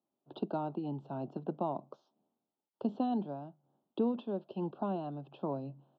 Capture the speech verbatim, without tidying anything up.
to guard the insides of the box. Cassandra, daughter of King Priam of Troy,